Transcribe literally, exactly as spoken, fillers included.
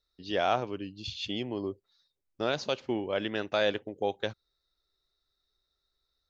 de árvore, de estímulo. Não é só, tipo, alimentar ele com qualquer